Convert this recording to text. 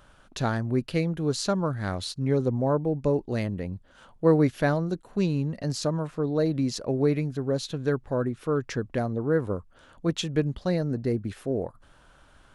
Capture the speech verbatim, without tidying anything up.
time we came to a summer house near the marble boat landing, where we found the Queen and some of her ladies awaiting the rest of their party for a trip down the river, which had been planned the day before.